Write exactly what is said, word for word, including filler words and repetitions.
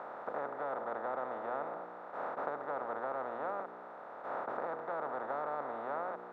Edgar Vergara Millán, Edgar Vergara Millán, Edgar Vergara Millán.